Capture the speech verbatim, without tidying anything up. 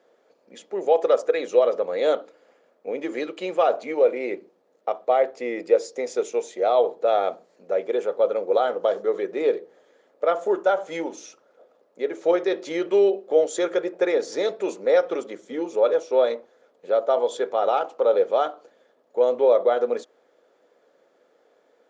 Isso por volta das três horas da manhã, um indivíduo que invadiu ali a parte de assistência social da, da Igreja Quadrangular, no bairro Belvedere, para furtar fios. Ele foi detido com cerca de trezentos metros de fios, olha só, hein? Já estavam separados para levar, quando a Guarda Municipal